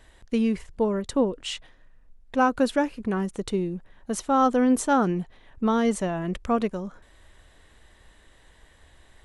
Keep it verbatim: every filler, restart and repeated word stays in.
The youth bore a torch. Glaucus recognised the two as father and son, miser and prodigal.